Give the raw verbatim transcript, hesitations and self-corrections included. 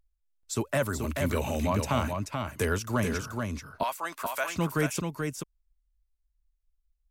so everyone so can everyone go home, can on, go time. home on time. There's Grainger. There's Grainger. Offering professional grade support.